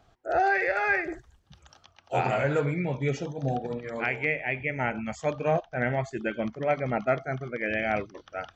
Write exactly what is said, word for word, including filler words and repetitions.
¡Ay, ay! Otra vez lo mismo, tío, eso como coño. Hay que, hay que matar. Nosotros tenemos, si te controla, que matarte antes de que llegue al portal.